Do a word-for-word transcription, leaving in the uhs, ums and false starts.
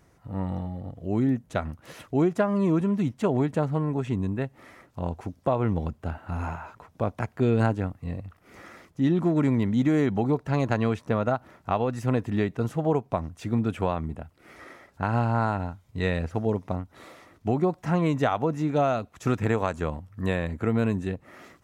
어, 오일장. 오일장이 요즘도 있죠. 오일장 서는 곳이 있는데, 어, 국밥을 먹었다. 아, 국밥 따끈하죠. 예. 일구구육 님, 일요일 목욕탕에 다녀오실 때마다 아버지 손에 들려있던 소보로빵. 지금도 좋아합니다. 아, 예, 소보로빵. 목욕탕에 이제 아버지가 주로 데려가죠. 예, 그러면은 이제